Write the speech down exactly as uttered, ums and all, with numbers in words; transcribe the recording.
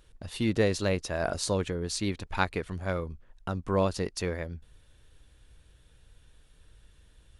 A few days later, a soldier received a packet from home and brought it to him.